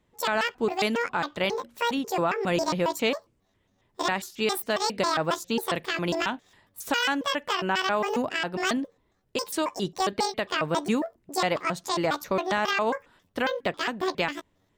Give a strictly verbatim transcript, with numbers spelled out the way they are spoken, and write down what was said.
શાળા પૂર્વેનો આ ટ્રેન્ડ ફરી જોવા મળી રહ્યો છે. રાષ્ટ્રીય સ્તરે ગયા વર્ષની સરખામણીમાં સ્થળાંતર કરનારાઓનું આગમન એકસો ઇકોતેર ટકા વધ્યું, જ્યારે ઓસ્ટ્રેલિયા છોડનારાઓ ત્રણ ટકા ઘટ્યા.